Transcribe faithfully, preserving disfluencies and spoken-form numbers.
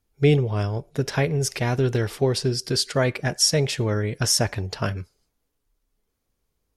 Meanwhile, the Titans gather their forces to strike at Sanctuary a second time.